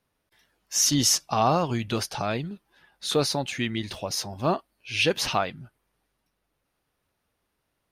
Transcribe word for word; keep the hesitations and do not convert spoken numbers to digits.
six A rue d'Ostheim, soixante-huit mille trois cent vingt Jebsheim